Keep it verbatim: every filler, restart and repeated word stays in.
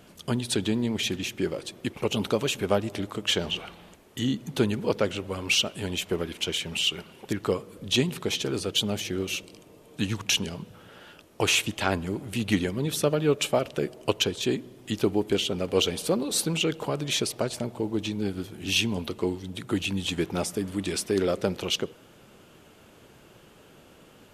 Oni codziennie musieli śpiewać i początkowo śpiewali tylko księża. I to nie było tak, że była msza i oni śpiewali w czasie mszy, tylko dzień w kościele zaczynał się już jucznią, o świtaniu, wigilią. Oni wstawali o czwartej, o trzeciej i to było pierwsze nabożeństwo. No z tym, że kładli się spać tam koło godziny, zimą do koło godziny dziewiętnastej, dwudziestej, latem troszkę